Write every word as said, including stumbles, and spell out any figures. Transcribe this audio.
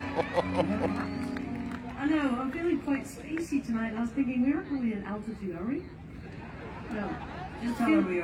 I know, I'm feeling quite spacey tonight. I was thinking, we aren't really at altitude, are we? No. Just tell her we are.